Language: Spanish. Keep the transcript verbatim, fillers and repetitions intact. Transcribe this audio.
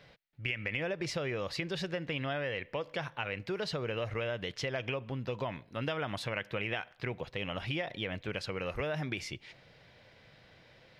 Bienvenido al episodio doscientos setenta y nueve del podcast Aventuras sobre dos ruedas de chelaglob punto com, donde hablamos sobre actualidad, trucos, tecnología y aventuras sobre dos ruedas en bici.